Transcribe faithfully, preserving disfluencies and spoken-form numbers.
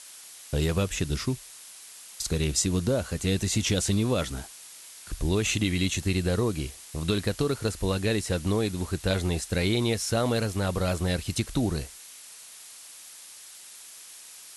А я вообще дышу? Скорее всего, да, хотя это сейчас и не важно. К площади вели четыре дороги, вдоль которых располагались одно- и двухэтажные строения самой разнообразной архитектуры.